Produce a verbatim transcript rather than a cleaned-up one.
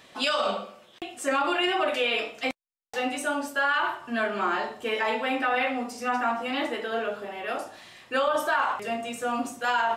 Yo, se me ha ocurrido porque el veinte Songs está normal, que ahí pueden caber muchísimas canciones de todos los géneros. Luego está veinte Songs